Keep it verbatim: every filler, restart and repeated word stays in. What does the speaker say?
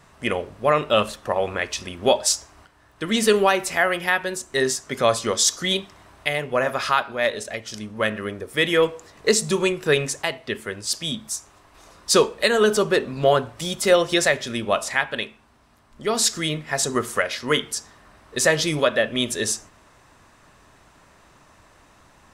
you know, what on earth the problem actually was. The reason why tearing happens is because your screen and whatever hardware is actually rendering the video is doing things at different speeds. So in a little bit more detail, here's actually what's happening. Your screen has a refresh rate. Essentially what that means is